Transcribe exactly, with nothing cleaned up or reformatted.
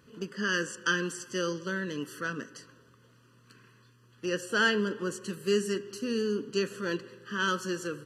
because I'm still learning from it. The assignment was to visit two different houses of